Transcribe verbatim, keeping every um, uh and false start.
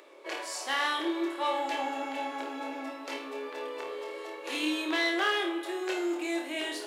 Sound cold. He may learn to give his